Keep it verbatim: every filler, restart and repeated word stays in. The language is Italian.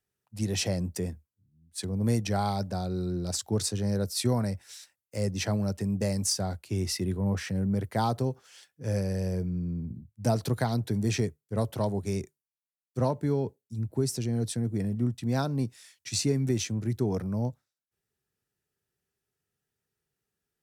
di recente. Secondo me già dalla scorsa generazione è diciamo una tendenza che si riconosce nel mercato. Ehm, d'altro canto invece però trovo che proprio in questa generazione qui, negli ultimi anni, ci sia invece un ritorno